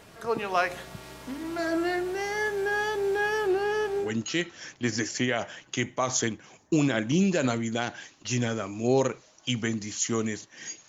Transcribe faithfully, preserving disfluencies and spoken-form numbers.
And you're like, na, na, na, na, na, na. Wenche les desea que pasen una linda Navidad llena de amor y bendiciones